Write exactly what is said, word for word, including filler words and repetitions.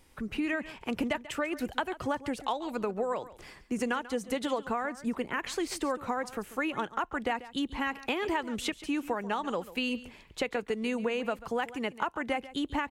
computer and conduct trades with other collectors all over the world. These are not just digital cards. You can actually store cards for free on Upper Deck e-Pack and have them shipped to you for a nominal fee. Check out the new wave of collecting at upper deck e pack